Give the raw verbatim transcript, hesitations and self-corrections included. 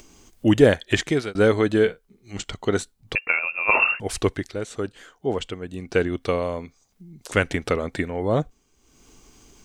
Ugye? És képzeld el, hogy most akkor ez off topic lesz, hogy olvastam egy interjút a Quentin Tarantinoval,